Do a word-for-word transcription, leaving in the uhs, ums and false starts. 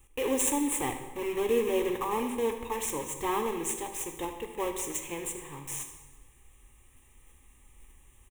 It was sunset when Liddy laid an armful of parcels down on the steps of Doctor Forbes's handsome house.